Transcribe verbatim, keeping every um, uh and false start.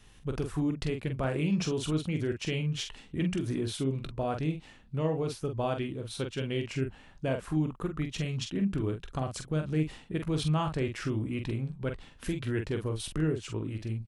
But the food taken by angels was neither changed into the assumed body, nor was the body of such a nature that food could be changed into it. Consequently, it was not a true eating, but figurative of spiritual eating.